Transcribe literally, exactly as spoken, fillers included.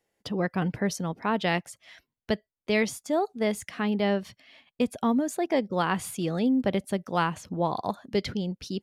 to work on personal projects. But there's still this kind of, it's almost like a glass ceiling, but it's a glass wall between people